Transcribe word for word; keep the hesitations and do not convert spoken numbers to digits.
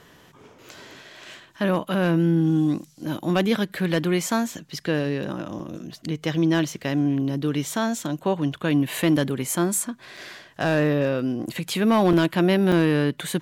Alors, euh, on va dire que l'adolescence, puisque euh, les terminales, c'est quand même une adolescence encore, ou en tout cas une fin d'adolescence. Euh, effectivement, on a quand même euh, tout ce